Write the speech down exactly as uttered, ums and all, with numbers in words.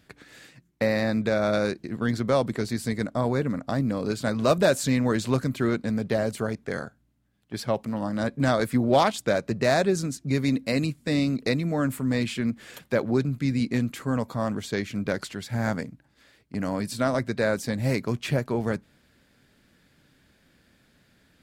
And uh, it rings a bell because he's thinking, oh, wait a minute, I know this. And I love that scene where he's looking through it and the dad's right there, just helping along. Now, now, if you watch that, the dad isn't giving anything, any more information that wouldn't be the internal conversation Dexter's having. You know, it's not like the dad saying, hey, go check over at